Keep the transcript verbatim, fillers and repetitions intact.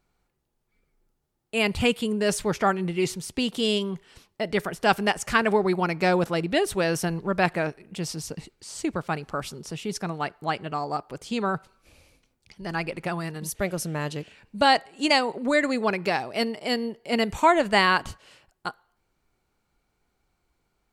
and taking this, we're starting to do some speaking at different stuff. And that's kind of where we want to go with Lady Bizwiz. And Rebecca just is a super funny person. So she's going to like lighten it all up with humor. And then I get to go in and sprinkle some magic. But, you know, where do we want to go? And, and, and in part of that, uh,